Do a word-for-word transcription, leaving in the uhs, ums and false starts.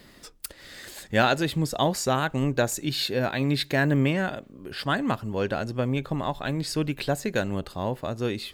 Ja, also ich muss auch sagen, dass ich äh, eigentlich gerne mehr Schwein machen wollte. Also bei mir kommen auch eigentlich so die Klassiker nur drauf. Also ich